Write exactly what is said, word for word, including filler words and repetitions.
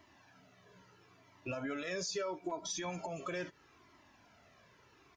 La violencia o coacción concreta